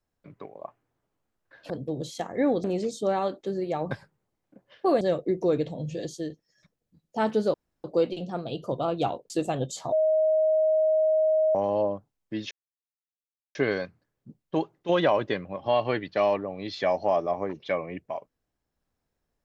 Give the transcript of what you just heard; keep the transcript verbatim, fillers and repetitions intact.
很多了，很多下。因为我你是说要就是要，我有遇过一个同学是，他就是有规定，他每一口都要咬吃饭的超。哦，的确，多多咬一点的话会比较容易消化，然后也比较容易饱。